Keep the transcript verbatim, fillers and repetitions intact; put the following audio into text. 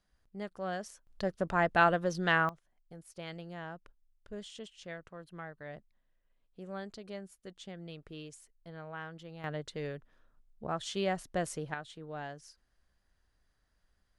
Nicholas took the pipe out of his mouth and, standing up, pushed his chair towards Margaret. He leant against the chimney-piece in a lounging attitude, while she asked Bessie how she was.